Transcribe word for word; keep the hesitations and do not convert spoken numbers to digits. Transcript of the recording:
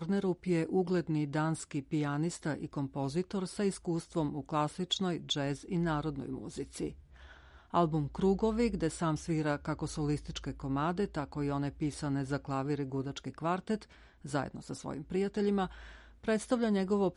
Kornerup je ugledni danski pijanista i kompozitor sa iskustvom u klasičnoj, džez i narodnoj muzici. Album Krugovi, gde sam svira kako solističke komade, tako i one pisane za klavir i gudački kvartet, zajedno sa svojim prijateljima, predstavlja njegovo